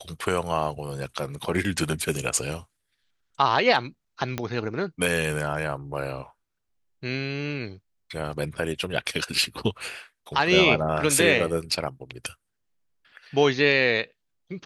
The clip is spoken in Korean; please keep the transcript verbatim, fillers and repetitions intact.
공포 영화하고는 약간 거리를 두는 편이라서요. 아, 아예 안, 안 보세요, 그러면은? 네, 네, 아예 안 봐요. 음, 제가 멘탈이 좀 약해가지고 공포 아니, 영화나 그런데, 스릴러는 잘 안 봅니다. 뭐 이제,